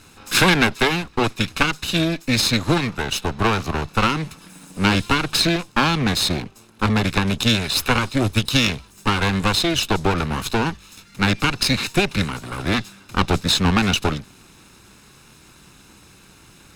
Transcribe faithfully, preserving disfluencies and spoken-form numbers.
Φαίνεται ότι κάποιοι εισηγούνται στον πρόεδρο Τραμπ να υπάρξει άμεση αμερικανική στρατιωτική παρέμβαση στον πόλεμο αυτό, να υπάρξει χτύπημα δηλαδή από τις Ηνωμένες Πολιτείες